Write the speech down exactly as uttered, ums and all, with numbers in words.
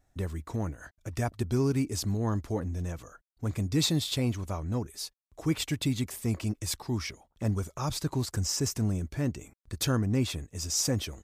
At every corner, adaptability is more important than ever. When conditions change without notice, quick strategic thinking is crucial. And with obstacles consistently impending, determination is essential.